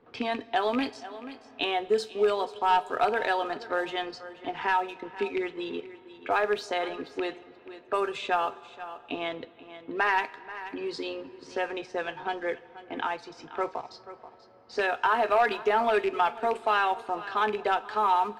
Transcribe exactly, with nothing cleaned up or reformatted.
ten elements, and this will apply for other elements versions and how you configure the driver settings with Photoshop and Mac using seventy-seven hundred and I C C profiles. So I have already downloaded my profile from Conde dot com,